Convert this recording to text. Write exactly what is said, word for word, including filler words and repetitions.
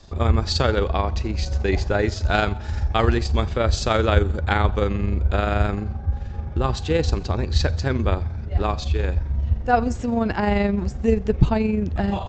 I'm a solo artist these days. Um, I released my first solo album um, last year sometime, I think September yeah. last year. That was the one, um, was the, the Pine... Uh,